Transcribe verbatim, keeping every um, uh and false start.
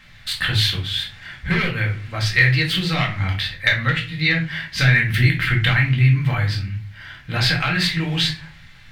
Christus. Höre, was er dir zu sagen hat. Er möchte dir seinen Weg für dein Leben weisen. Lasse alles los,